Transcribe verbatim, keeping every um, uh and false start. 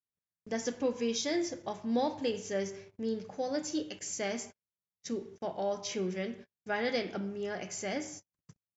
Does the provisions of more places mean quality access to for all children rather than a mere access?